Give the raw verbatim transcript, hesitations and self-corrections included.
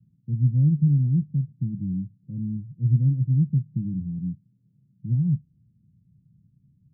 Ja, Sie wollen keine Langzeitstudien. Ähm, Sie wollen erst Langzeitstudien haben. Ja,